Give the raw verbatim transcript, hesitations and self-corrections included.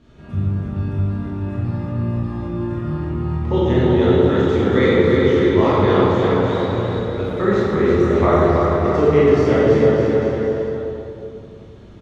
Pull gently on the first two braids to make sure you lock down the shafts. The first braid is the hardest. It's okay to start here.